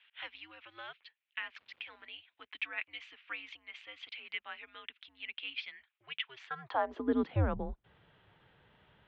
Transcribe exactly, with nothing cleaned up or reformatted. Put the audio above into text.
Have you ever loved? Asked Kilmeny, with the directness of phrasing necessitated by her mode of communication, which was sometimes a little terrible.